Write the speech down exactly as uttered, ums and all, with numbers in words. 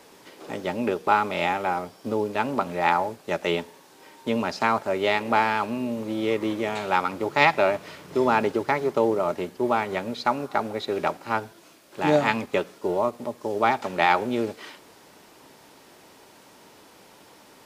vẫn được ba mẹ là nuôi nấng bằng gạo và tiền. Nhưng mà sau thời gian ba ổng đi, đi làm ăn chỗ khác rồi, chú ba đi chỗ khác chú tu rồi, thì chú ba vẫn sống trong cái sự độc thân, là yeah. ăn trực của cô bác đồng đạo, cũng như